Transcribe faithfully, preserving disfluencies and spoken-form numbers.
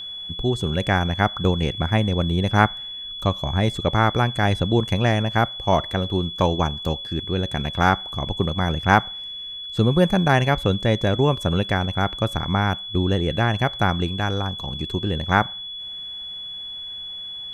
ผู้สนับสนุนรายการนะครับโดเนทมาให้ในวันนี้นะครับก็ขอให้สุขภาพร่างกายสมบูรณ์แข็งแรงนะครับพอร์ตการลงทุนโตวันโตคืนด้วยแล้วกันนะครับขอบพระคุณมากๆเลยครับส่วนเพื่อนๆท่านใดนะครับสนใจจะร่วมสนับสนุนรายการนะครับก็สามารถดูรายละเอียดได้นะครับตามลิงก์ด้านล่างของ YouTube ได้เลยนะครับ